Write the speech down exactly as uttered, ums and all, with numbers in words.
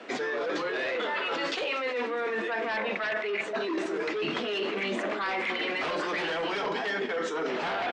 Daddy just came in the room and sung happy birthday to me with some big cake and he surprised me. And then I was looking at Will.